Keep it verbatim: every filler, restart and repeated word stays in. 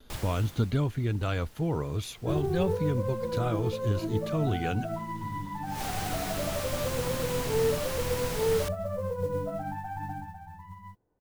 Responds to Delphian Diaphoros, while Delphian Buktaos is Aetolian.